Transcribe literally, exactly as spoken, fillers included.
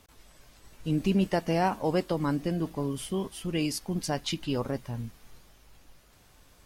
Intimitatea hobeto mantenduko duzu zure hizkuntza txiki horretan.